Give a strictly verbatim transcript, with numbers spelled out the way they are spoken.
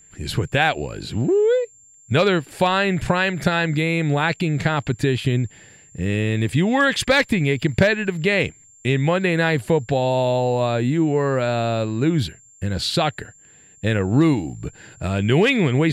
is what that was. Woo-wee. Another fine primetime game lacking competition. And if you were expecting a competitive game in Monday Night Football, uh, you were a loser and a sucker and a rube. Uh, New England wasted